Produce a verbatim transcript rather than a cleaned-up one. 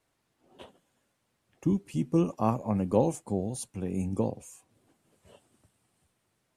Two people are on a golf course playing golf.